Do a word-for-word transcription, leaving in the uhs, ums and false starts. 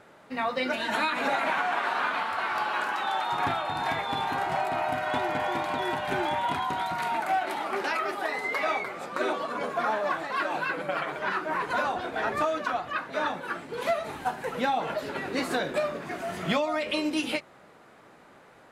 know the name. I told you, yo, yo, listen, you're an indie hit.